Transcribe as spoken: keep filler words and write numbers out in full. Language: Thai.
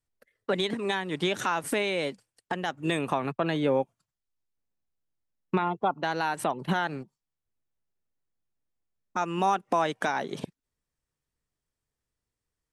วันนี้ทำงานอยู่ที่คาเฟ่อันดับหนึ่งของนครนายกมากับดาราสองท่านคำมอดปอยไก่